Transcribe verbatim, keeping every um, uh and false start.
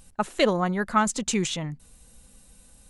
A fiddle on your constitution.